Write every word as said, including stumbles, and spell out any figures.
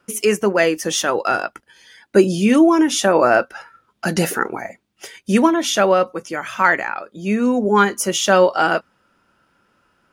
This is the way to show up. But you want to show up a different way. You want to show up with your heart out. You want to show up